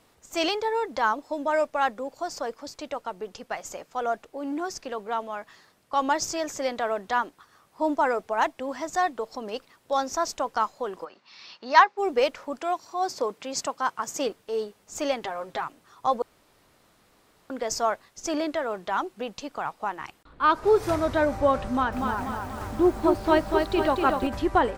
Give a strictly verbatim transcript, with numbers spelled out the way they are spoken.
সিলিণ্ডাৰৰ দাম সোমবাৰৰ পৰা দুশ ছয়ষষ্ঠি টকা বৃদ্ধি পাইছে ফলত ঊনৈশ কিলোগ্ৰামৰ কমাৰ্চিয়েল সিলিণ্ডাৰৰ দাম সোমবাৰৰ পৰা দুই হাজাৰ দশমিক পঞ্চাশ টকা হলগৈ ইয়াৰ পূৰ্বে সোতৰশ চৌত্ৰিশ টকা আছিল এই সিলিণ্ডাৰৰ দাম গেছৰ সিলিণ্ডাৰৰ দাম বৃদ্ধি কৰা হোৱা নাই আকু জনতাৰ ওপৰত মাত দুশ ছয়ষষ্ঠি টকা বৃদ্ধি পালে